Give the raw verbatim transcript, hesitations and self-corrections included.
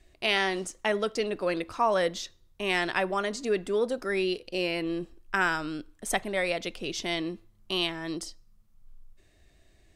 and I looked into going to college, and I wanted to do a dual degree in um, secondary education and